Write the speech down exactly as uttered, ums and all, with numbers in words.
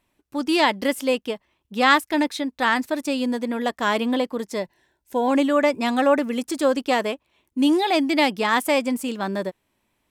പുതിയ അഡ്രസ്സിലേക്ക് gas connection transfer ചെയ്യുന്നതിനുള്ള കാര്യങ്ങളെക്കുറിച്ച് ഫോണിലൂടെ ഞങ്ങളോട് വിളിച്ചു ചോദിക്കാതെ നിങ്ങൾ എന്തിനാ ഗ്യാസ് ഏജൻസിയിൽ വന്നത്?